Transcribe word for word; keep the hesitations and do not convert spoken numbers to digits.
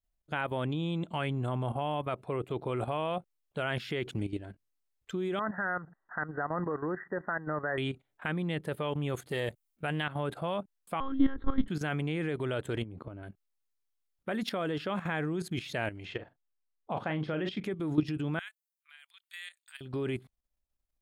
قوانین، آیین‌نامه‌ها و پروتکل‌ها دارن شکل میگیرن. تو ایران هم همزمان با رشد فناوری همین اتفاق میفته و نهادها فعالیت‌هایی تو زمینه رگولاتوری میکنن. ولی چالش‌ها هر روز بیشتر میشه. آخرین چالشی که به وجود اومد مربوط به الگوریتم